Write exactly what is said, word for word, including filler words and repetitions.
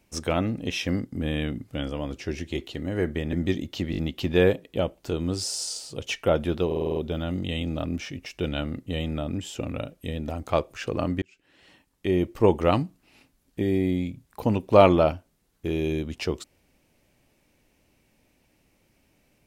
Özgan, eşim, aynı zamanda çocuk hekimi ve benim bir iki bin ikide yaptığımız Açık Radyo'da o dönem yayınlanmış, üç dönem yayınlanmış, sonra yayından kalkmış olan bir e, program. E, konuklarla e, birçok